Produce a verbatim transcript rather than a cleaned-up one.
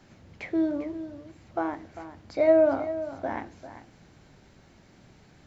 two five zero five.